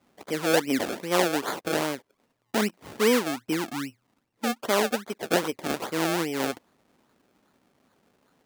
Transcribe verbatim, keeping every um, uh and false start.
to have his slowly starved and cruelly beaten, he told of the treasure comes from the world.